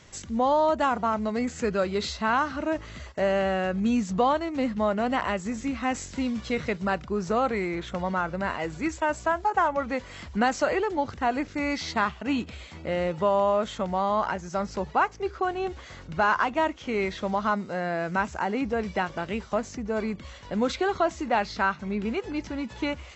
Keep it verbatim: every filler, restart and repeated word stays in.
ما در برنامه صدای شهر میزبان مهمانان عزیزی هستیم که خدمتگزار شما مردم عزیز هستند و در مورد مسائل مختلف شهری با شما عزیزان صحبت میکنیم و اگر که شما هم مسئله‌ای دارید، دغدغه خاصی دارید، مشکل خاصی در شهر میبینید، میتونید که